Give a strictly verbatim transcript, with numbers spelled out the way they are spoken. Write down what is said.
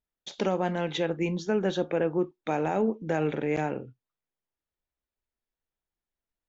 Es troben als jardins del desaparegut Palau del Real.